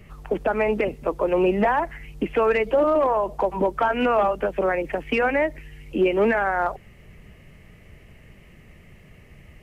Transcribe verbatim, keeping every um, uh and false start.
justamente esto, con humildad y sobre todo convocando a otras organizaciones y en una